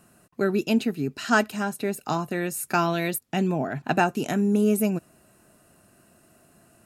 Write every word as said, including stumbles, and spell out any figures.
where we interview podcasters, authors, scholars, and more about the amazing